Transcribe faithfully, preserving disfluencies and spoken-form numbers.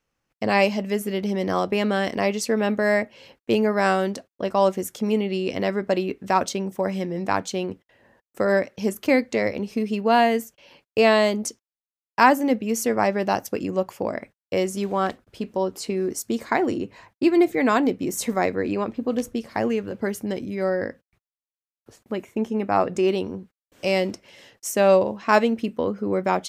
and I had visited him in Alabama, and I just remember being around like all of his community and everybody vouching for him and vouching for his character and who he was. And as an abuse survivor, that's what you look for, is you want people to speak highly. Even if you're not an abuse survivor, you want people to speak highly of the person that you're like thinking about dating. And so having people who were vouching